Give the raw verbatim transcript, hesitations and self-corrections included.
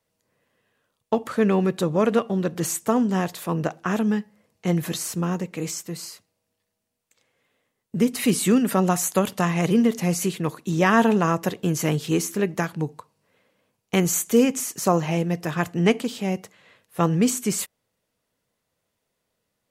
opgenomen te worden onder de standaard van de arme en versmade Christus. Dit visioen van La Storta herinnert hij zich nog jaren later in zijn geestelijk dagboek. En steeds zal hij met de hardnekkigheid van mystisch